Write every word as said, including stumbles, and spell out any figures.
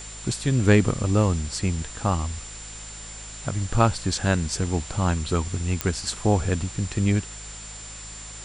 Christian Weber alone seemed calm. Having passed his hand several times over the negress's forehead, he continued,